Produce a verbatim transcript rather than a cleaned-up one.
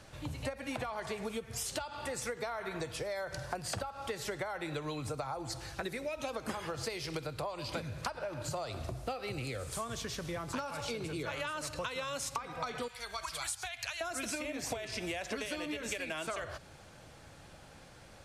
Deputy Doherty, will you stop disregarding the chair and stop disregarding the rules of the House? And if you want to have a conversation with the Taoiseach, have it outside, not in here. Taoiseach should be answering not in here. I asked. I asked. I, I don't care what. With you respect, ask. I asked Resume the same question yesterday and I didn't get an answer. Sir.